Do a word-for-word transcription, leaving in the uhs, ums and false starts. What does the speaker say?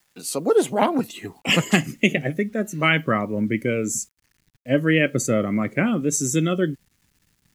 So what is wrong with you? I think that's my problem, because every episode I'm like, oh, this is another